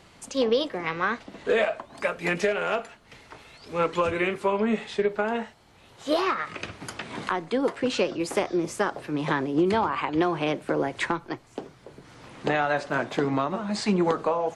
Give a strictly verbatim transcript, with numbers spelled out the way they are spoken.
It's T V, Grandma. Yeah, got the antenna up. You want to plug it in for me, Sugar Pie? Yeah. I do appreciate you setting this up for me, honey. You know I have no head for electronics. Now, that's not true, Mama. I seen you work all